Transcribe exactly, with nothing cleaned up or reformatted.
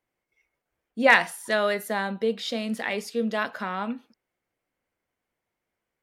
Yes, so it's um big shanes ice cream dot com.